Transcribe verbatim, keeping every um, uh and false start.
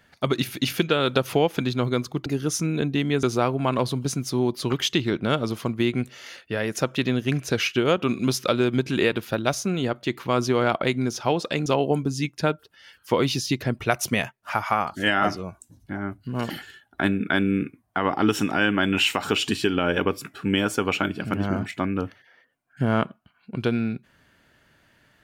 Aber ich, ich finde da, davor, finde ich noch ganz gut gerissen, indem ihr der Saruman auch so ein bisschen so zurückstichelt, ne? Also von wegen, ja, jetzt habt ihr den Ring zerstört und müsst alle Mittelerde verlassen. Ihr habt hier quasi euer eigenes Haus, ein Sauron besiegt habt. Für euch ist hier kein Platz mehr. Haha. Ja, also, ja. ja. Ein, ein, aber alles in allem eine schwache Stichelei. Aber zu mehr ist er wahrscheinlich einfach ja. nicht mehr imstande. Ja, und dann